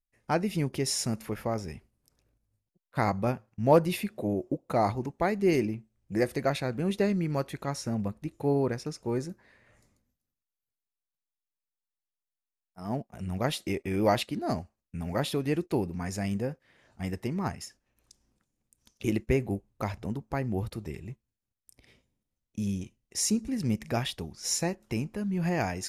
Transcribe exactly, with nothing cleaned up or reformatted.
Adivinha o que esse santo foi fazer? Caba modificou o carro do pai dele. Ele deve ter gastado bem uns dez mil em modificação, banco de couro, essas coisas. Não, não gastei. Eu, eu acho que não. Não gastou o dinheiro todo, mas ainda, ainda tem mais. Ele pegou o cartão do pai morto dele e simplesmente gastou setenta mil reais